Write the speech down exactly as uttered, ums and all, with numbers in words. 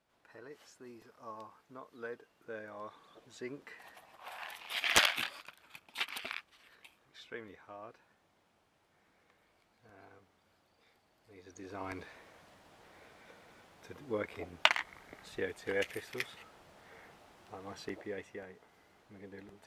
pellets. These are not lead, they are zinc. Extremely hard. Um, these are designed to work in C O two air pistols, like my C P eighty-eight. We're going to do a little